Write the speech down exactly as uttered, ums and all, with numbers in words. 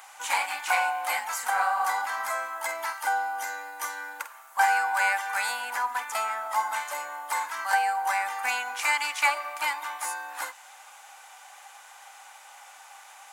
Jenny Jenkins Roll. Will you wear green, oh my dear, oh my dear? Will you wear green, Jenny Jenkins?